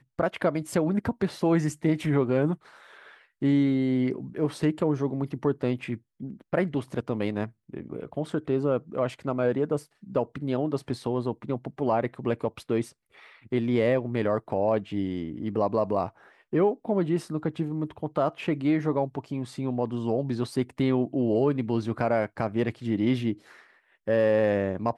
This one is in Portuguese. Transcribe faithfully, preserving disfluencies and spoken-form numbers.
praticamente ser a única pessoa existente jogando. E eu sei que é um jogo muito importante para a indústria também, né? Eh, Com certeza, eu acho que na maioria das, da opinião das pessoas, a opinião popular é que o Black Ops dois ele é o melhor C O D e, e blá blá blá. Eu, como eu disse, nunca tive muito contato. Cheguei a jogar um pouquinho sim o modo zombies. Eu sei que tem o, o ônibus e o cara caveira que dirige. É, mas